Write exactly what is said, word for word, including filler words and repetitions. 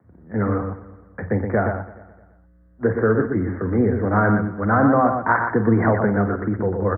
you know, I think uh, the service piece for me is when I'm when I'm not actively helping other people or